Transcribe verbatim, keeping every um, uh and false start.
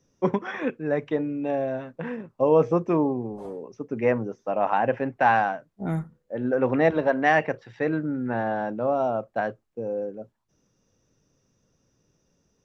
لكن آه، هو صوته صوته جامد الصراحة. عارف انت اه. ال- الأغنية اللي غناها كانت في فيلم آه، اللي هو بتاعت آه،